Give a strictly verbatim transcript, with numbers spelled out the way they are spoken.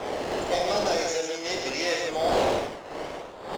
On en a examiné brièvement